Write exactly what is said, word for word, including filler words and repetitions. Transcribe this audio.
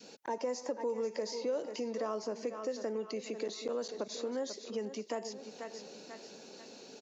Aquesta publicació tindrà els efectes de notificació a les persones i entitats